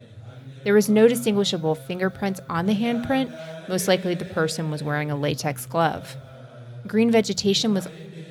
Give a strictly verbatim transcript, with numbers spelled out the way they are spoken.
There was no distinguishable fingerprints on the handprint. Most likely the person was wearing a latex glove. Green vegetation was